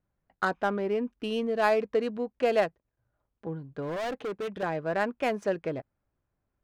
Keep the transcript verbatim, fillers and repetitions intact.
आतांमेरेन तीन रायड तरी बूक केल्यात, पूण दर खेपे ड्रायव्हरान कॅन्सल केल्यात.